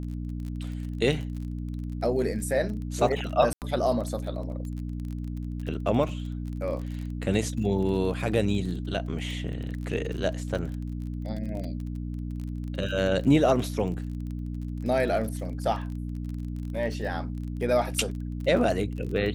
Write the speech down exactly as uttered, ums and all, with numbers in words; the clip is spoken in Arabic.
ايه اول انسان سطح وقف على الارض. سطح القمر سطح القمر قصدي. القمر اه كان اسمه حاجه نيل، لا مش كر- لا استنى. آه. آه... نيل ارمسترونج. نايل ارمسترونج صح. ماشي يا عم، كده واحد صفر. ايه عليك يا باشا.